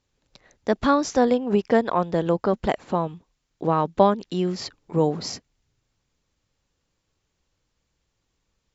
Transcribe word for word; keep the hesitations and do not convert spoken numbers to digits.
the Pound sterling weakened on the local platform while bond yields rose